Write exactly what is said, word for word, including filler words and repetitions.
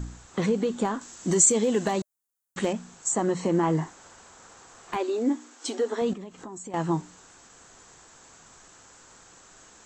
Rebecca, de serrer le bail plaît, ça me fait mal. Aline, tu devrais y penser avant.